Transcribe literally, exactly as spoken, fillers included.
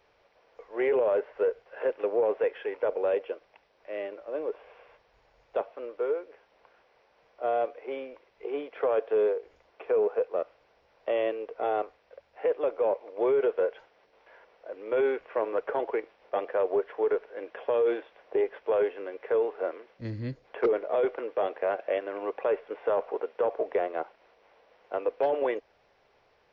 realised that Hitler was actually a double agent, and I think it was Stauffenberg. Um, he he tried to kill Hitler, and um, Hitler got word of it and moved from the concrete bunker, which would have enclosed the explosion and killed him, mm-hmm. to an open bunker, and then replaced himself with a doppelganger. And the bomb went